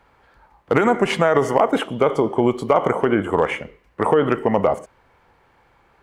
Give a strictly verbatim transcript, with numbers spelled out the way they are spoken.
Ринок починає розвиватись, коли туди приходять гроші, приходять рекламодавці.